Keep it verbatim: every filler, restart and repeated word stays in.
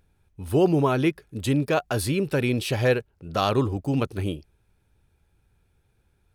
وہ ممالک جن کا عظیم ترین شہر دار الحکومت نہیں